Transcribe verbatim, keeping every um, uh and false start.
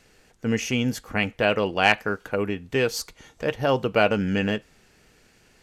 The machines cranked out a lacquer-coated disc that held about a minute.